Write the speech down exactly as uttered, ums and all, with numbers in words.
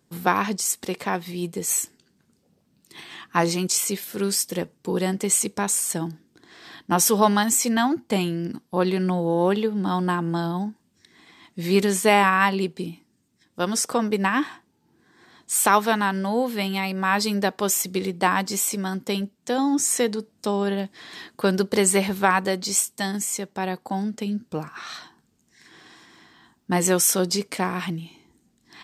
covardes precavidas. A gente se frustra por antecipação. Nosso romance não tem olho no olho, mão na mão. Vírus é álibi. Vamos combinar? Salva na nuvem, a imagem da possibilidade se mantém tão sedutora quando preservada a distância para contemplar. Mas eu sou de carne.